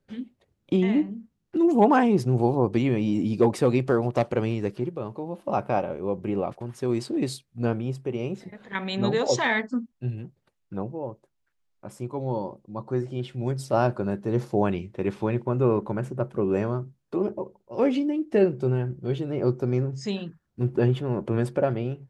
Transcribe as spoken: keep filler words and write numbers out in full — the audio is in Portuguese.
E É. não vou mais, não vou abrir. E, e se alguém perguntar pra mim daquele banco, eu vou falar, cara, eu abri lá, aconteceu isso, isso. Na minha experiência, É, pra mim não não deu volto. certo. Uhum, não volto. Assim como uma coisa que enche muito saco, né? Telefone. Telefone, quando começa a dar problema. pelo- Hoje nem tanto, né? Hoje nem, eu também não, Sim. não- A gente não, pelo menos pra mim.